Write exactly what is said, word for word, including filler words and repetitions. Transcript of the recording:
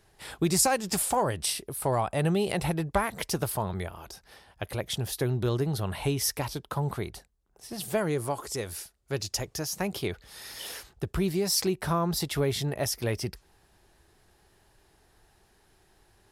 We decided to forage for our enemy and headed back to the farmyard, a collection of stone buildings on hay-scattered concrete. This is very evocative, Vegetectus, thank you. The previously calm situation escalated